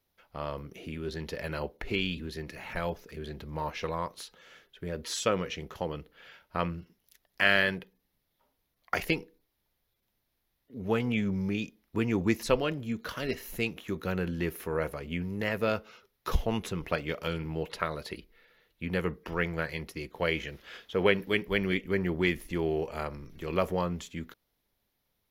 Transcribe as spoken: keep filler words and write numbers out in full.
Um, he was into N L P, he was into health, he was into martial arts. So we had so much in common. Um, and I think when you meet, when you're with someone, you kind of think you're going to live forever. You never contemplate your own mortality. You never bring that into the equation. So when when when we when you're with your um, your loved ones, you